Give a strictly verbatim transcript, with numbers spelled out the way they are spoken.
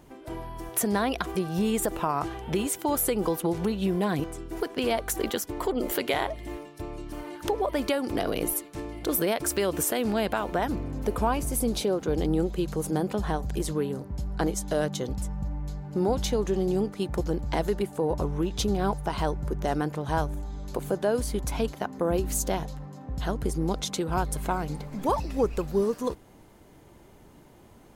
Tonight, after years apart, these four singles will reunite with the ex they just couldn't forget. But what they don't know is, does the ex feel the same way about them? The crisis in children and young people's mental health is real, and it's urgent. More children and young people than ever before are reaching out for help with their mental health. But for those who take that brave step, help is much too hard to find. What would the world look